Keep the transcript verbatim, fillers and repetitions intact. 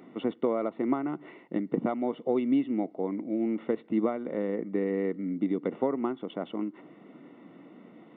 Entonces, toda la semana empezamos hoy mismo con un festival eh, de video performance, o sea, son